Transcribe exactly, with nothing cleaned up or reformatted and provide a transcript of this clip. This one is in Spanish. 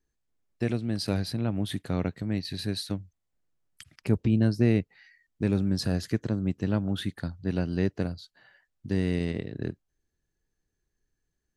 de los mensajes en la música. Ahora que me dices esto, ¿qué opinas de, de los mensajes que transmite la música, de las letras, de,